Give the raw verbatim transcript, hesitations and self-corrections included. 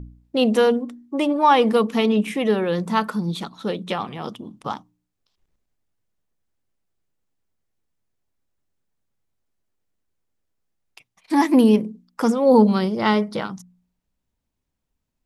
你的另外一个陪你去的人，他可能想睡觉，你要怎么办？那你，可是我们现在讲，